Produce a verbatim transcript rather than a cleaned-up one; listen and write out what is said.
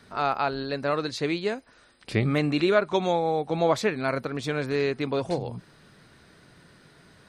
a, al entrenador del Sevilla. ¿Sí? Mendilibar, ¿cómo, ¿cómo va a ser en las retransmisiones de tiempo de juego?